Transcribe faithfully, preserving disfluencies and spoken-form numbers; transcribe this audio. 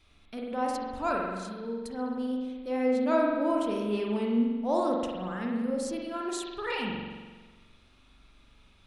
And I suppose you will tell me there is no water here when all the time you are sitting on a spring.